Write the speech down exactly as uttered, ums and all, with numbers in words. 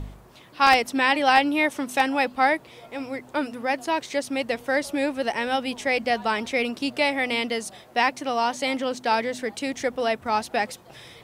Hi, it's Maddie Lyden here from Fenway Park, and we're, um, the Red Sox just made their first move of the M L B trade deadline, trading Kike Hernandez back to the Los Angeles Dodgers for two triple A prospects.